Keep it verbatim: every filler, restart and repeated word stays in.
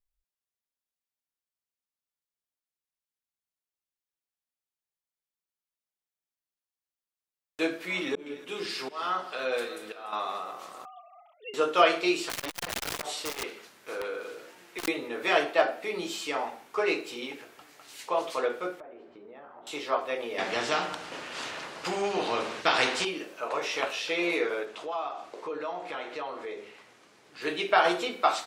Depuis le douze juin, euh, la... les autorités israéliennes ont lancé euh, une véritable punition collective contre le peuple palestinien en Cisjordanie et à Gaza pour, paraît-il, rechercher euh, trois colons qui ont été enlevés. Je dis paraît-il parce